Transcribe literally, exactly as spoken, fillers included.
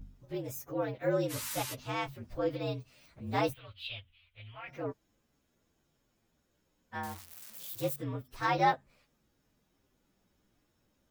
Opening the scoring early in the second half from Toivonen. A nice little chip. And Marco uh, gets them tied up.